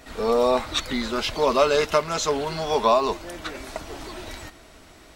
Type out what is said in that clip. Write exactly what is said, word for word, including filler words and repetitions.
Uh, pizda škoda, lej, tam ne so vunmu vogalu.